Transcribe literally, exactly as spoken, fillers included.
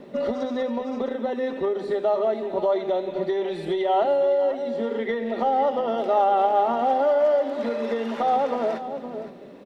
Күніне мың бір бәле көрсе дағай, Құдайдан күдер үзбей ай, жүрген халық ай, жүрген халық.